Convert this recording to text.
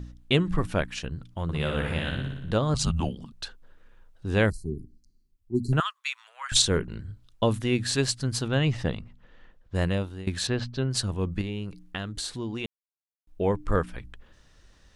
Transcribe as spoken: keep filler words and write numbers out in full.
Imperfection, on the other hand, does annul it. Therefore, we cannot be more certain of the existence of anything than of the existence of a being absolutely or perfect.